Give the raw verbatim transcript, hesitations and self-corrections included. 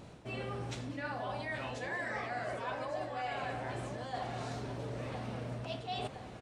No, oh, you're a nerd.